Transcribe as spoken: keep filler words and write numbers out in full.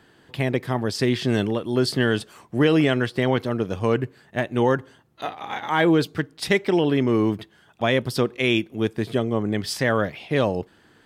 candid conversation and let listeners really understand what's under the hood at Nord, uh, I was particularly moved by episode eight with this young woman named Sarah Hill.